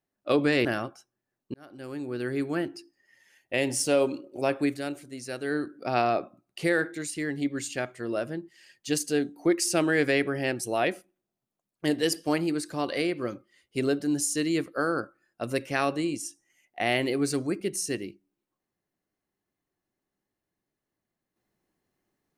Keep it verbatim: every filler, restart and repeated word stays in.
obeyed out, not knowing whither he went. And so, like we've done for these other uh, characters here in Hebrews chapter eleven, just a quick summary of Abraham's life. At this point, he was called Abram. He lived in the city of Ur of the Chaldees, and it was a wicked city.